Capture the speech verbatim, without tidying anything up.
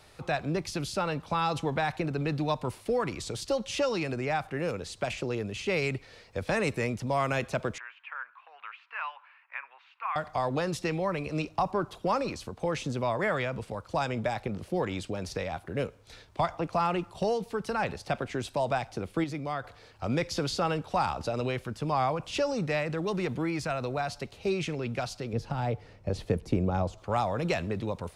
With that mix of sun and clouds, we're back into the mid to upper forties, so still chilly into the afternoon, especially in the shade. If anything, tomorrow night temperatures turn colder still, and we'll start our Wednesday morning in the upper twenties for portions of our area before climbing back into the forties Wednesday afternoon. Partly cloudy, cold for tonight as temperatures fall back to the freezing mark. A mix of sun and clouds on the way for tomorrow. A chilly day. There will be a breeze out of the west, occasionally gusting as high as fifteen miles per hour. And again, mid to upper